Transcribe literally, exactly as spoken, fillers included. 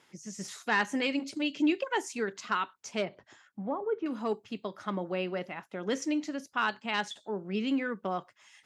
This is fascinating to me. Can you give us your top tip? What would you hope people come away with after listening to this podcast or reading your book